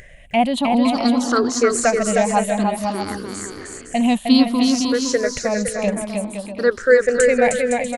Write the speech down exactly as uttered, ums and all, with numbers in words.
Editor also suffered at her husband's hands, and her fearful suspicion of Tom's guilt had proven too much